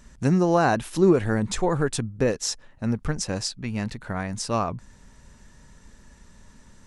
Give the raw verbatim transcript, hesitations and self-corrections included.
Then the lad flew at her and tore her to bits, and the princess began to cry and sob.